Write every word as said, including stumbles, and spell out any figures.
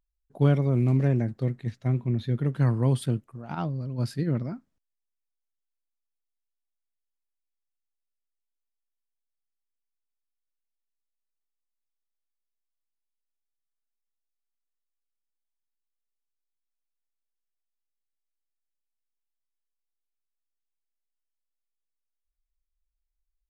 Recuerdo el nombre del actor que es tan conocido, creo que es Russell Crowe, algo así, ¿verdad?